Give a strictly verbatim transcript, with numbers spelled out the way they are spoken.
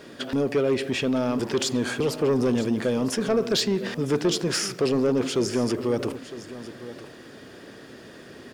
My opieraliśmy się na wytycznych rozporządzenia wynikających, ale też i wytycznych sporządzonych przez Związek Powiatów.